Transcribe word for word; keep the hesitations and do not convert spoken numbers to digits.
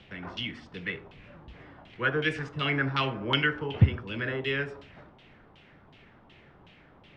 things used to be. Whether this is telling them how wonderful pink lemonade is,